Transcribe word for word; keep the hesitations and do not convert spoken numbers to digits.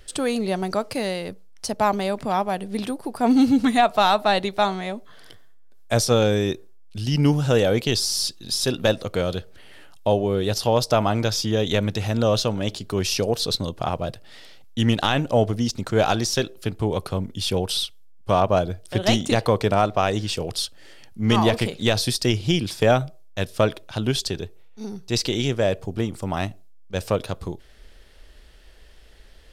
Synes du egentlig, at man godt kan tage bar mave på arbejde? Vil du kunne komme her på arbejde i bar mave? Altså, lige nu havde jeg jo ikke selv valgt at gøre det. Og øh, jeg tror også, der er mange, der siger, jamen det handler også om, at man ikke kan gå i shorts og sådan noget på arbejde. I min egen overbevisning kunne jeg aldrig selv finde på at komme i shorts på arbejde, fordi jeg går generelt bare ikke i shorts. Men oh, okay. jeg, kan, jeg synes, det er helt fair, at folk har lyst til det. Mm. Det skal ikke være et problem for mig, hvad folk har på.